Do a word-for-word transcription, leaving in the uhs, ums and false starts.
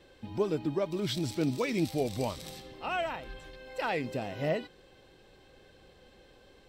Bullet, the revolution has been waiting for one. All right, time to head.